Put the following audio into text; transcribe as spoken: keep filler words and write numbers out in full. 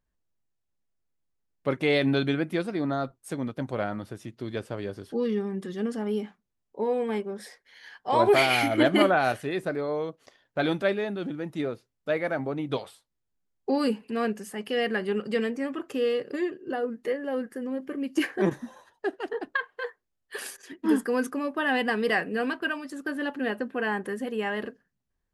Porque en dos mil veintidós salió una segunda temporada, no sé si tú ya sabías eso. Uy, no, entonces yo no sabía. Oh my gosh. Oh Igual para my... vernosla, sí, salió, salió un tráiler en dos mil veintidós, Tiger and Bonnie dos. Uy, no, entonces hay que verla. Yo no, yo no entiendo por qué eh, la adultez, la adultez no me permitió. Entonces, ¿cómo es como para verla? Mira, no me acuerdo muchas cosas de la primera temporada, entonces sería ver.